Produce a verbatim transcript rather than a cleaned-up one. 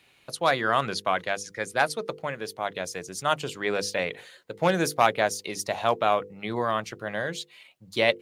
That's why you're on this podcast, is because that's what the point of this podcast is. It's not just real estate. The point of this podcast is to help out newer entrepreneurs get